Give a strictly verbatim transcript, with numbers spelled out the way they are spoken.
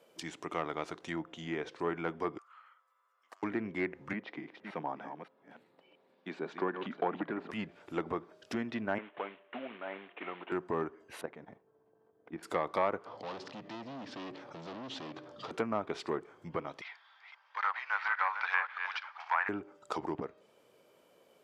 इस प्रकार लगा सकती हो कि ये एस्ट्रॉयड लगभग गोल्डन गेट ब्रिज के समान है। इस एस्ट्रॉयड की ऑर्बिटल स्पीड लगभग उनतीस पॉइंट दो नौ किलोमीटर पर सेकेंड है। इसका आकार और इसकी तेजी इसे जरूर से एक खतरनाक एस्ट्रॉयड बनाती है। पर अभी नजर डालते हैं कुछ वायरल खबरों पर।